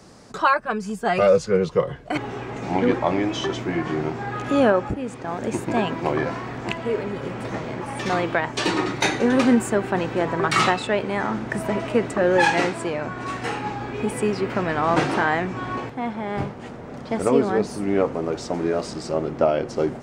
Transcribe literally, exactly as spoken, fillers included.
Car comes, he's like... Alright, let's go to his car. I'm gonna get onions just for you, Gina. Ew, please don't. They stink. Oh, yeah. I hate when he eats onions. Smelly breath. It would have been so funny if you had the mustache right now, because that kid totally knows you. He sees you coming all the time. Haha. Jesse it always messes me up when like somebody else is on a diet. It's like,